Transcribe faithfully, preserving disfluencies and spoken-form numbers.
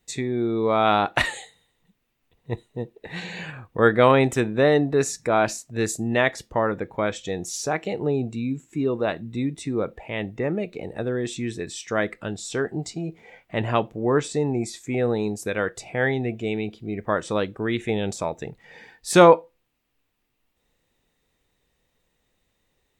to... Uh, we're going to then discuss this next part of the question. Secondly, do you feel that due to a pandemic and other issues that strike uncertainty and help worsen these feelings that are tearing the gaming community apart? So like griefing and insulting. So